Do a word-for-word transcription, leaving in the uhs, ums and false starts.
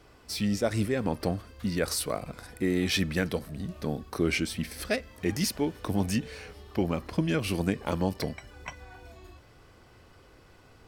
Je suis arrivé à Menton hier soir et j'ai bien dormi, donc je suis frais et dispo, comme on dit, pour ma première journée à Menton.